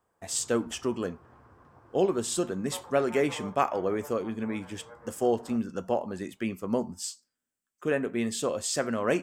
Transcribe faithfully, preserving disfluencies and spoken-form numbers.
Stoke struggling. All of a sudden, this relegation battle where we thought it was going to be just the four teams at the bottom as it's been for months could end up being a sort of seven or eight